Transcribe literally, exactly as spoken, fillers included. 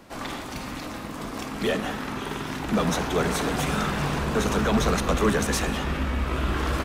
Bien. Vamos a actuar en silencio. Nos acercamos a las patrullas de S E L.